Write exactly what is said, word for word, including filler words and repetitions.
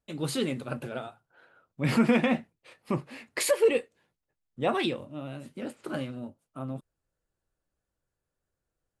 ごしゅうねんとかあったから、もうもうクソ古い。やばいよ。うん、イラストとかね、もう、あの、